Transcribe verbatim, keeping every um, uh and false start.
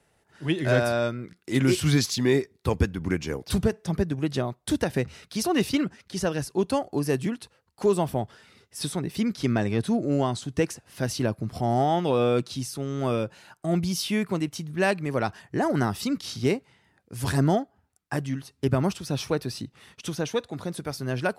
Oui, exact. Euh, et le et... sous-estimé Tempête de boulettes géantes. Tempête, Tempête de boulettes géantes, tout à fait. Qui sont des films qui s'adressent autant aux adultes qu'aux enfants. Ce sont des films qui, malgré tout, ont un sous-texte facile à comprendre, euh, qui sont euh, ambitieux, qui ont des petites blagues. Mais voilà, là, on a un film qui est vraiment adulte. Et ben moi, je trouve ça chouette aussi. Je trouve ça chouette qu'on prenne ce personnage-là,